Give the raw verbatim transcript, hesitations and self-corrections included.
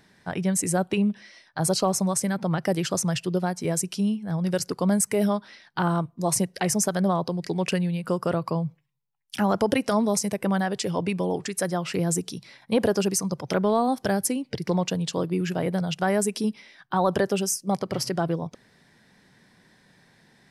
a idem si za tým. A začala som vlastne na to makať, išla som aj študovať jazyky na Univerzitu Komenského a vlastne aj som sa venovala tomu tlmočeniu niekoľko rokov. Ale popri tom vlastne také moje najväčšie hobby bolo učiť sa ďalšie jazyky. Nie preto, že by som to potrebovala v práci, pri tlmočení človek využíva jeden až dva jazyky, ale preto, že ma to proste bavilo.